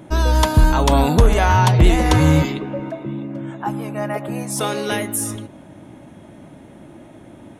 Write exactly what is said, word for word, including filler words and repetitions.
I want who ya be. Are you gonna kiss sunlight?